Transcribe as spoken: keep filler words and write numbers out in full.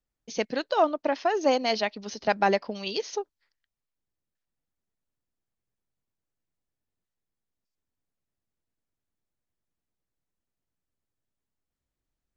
Isso é pro dono para fazer, né? Já que você trabalha com isso.